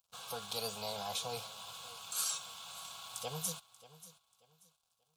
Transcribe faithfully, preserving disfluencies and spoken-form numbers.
forget his name actually.